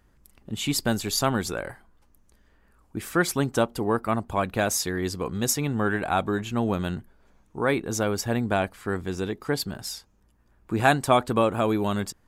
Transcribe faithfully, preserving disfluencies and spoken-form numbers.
and she spends her summers there. We first linked up to work on a podcast series about missing and murdered Aboriginal women right as I was heading back for a visit at Christmas. We hadn't talked about how we wanted